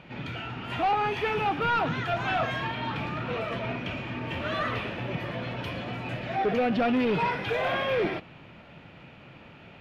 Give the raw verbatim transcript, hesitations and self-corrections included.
Go, Angelo, go! Good one, Johnny.